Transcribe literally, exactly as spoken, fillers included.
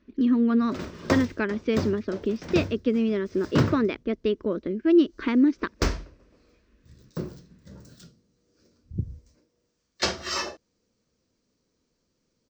日本語のダラスから失礼しますを消して、エッケズミダラスのいっぽんでやっていこうというふうに変えました。